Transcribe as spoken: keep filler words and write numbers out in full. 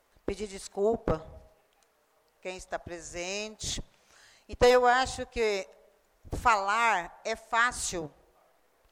pedir desculpa quem está presente. Então, eu acho que falar é fácil,